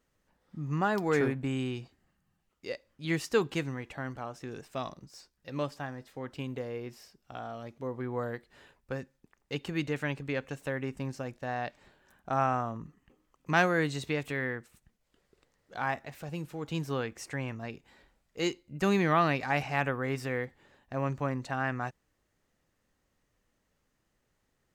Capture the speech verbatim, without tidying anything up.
My worry True. would be, yeah, you're still given return policy with phones. And most of the time it's fourteen days, uh, like where we work. But it could be different. It could be up to thirty, things like that. Um, my worry would just be after, I if I think fourteen is a little extreme. Like, it. Don't get me wrong. Like, I had a Razr at one point in time. I